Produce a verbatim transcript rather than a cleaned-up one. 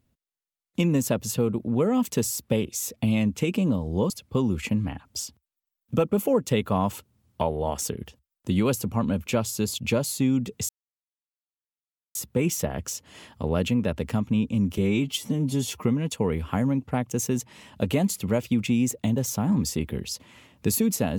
In this episode, we're off to space and taking a look at pollution maps. But before takeoff, a lawsuit. The U S Department of Justice just sued SpaceX, alleging that the company engaged in discriminatory hiring practices against refugees and asylum seekers. The suit says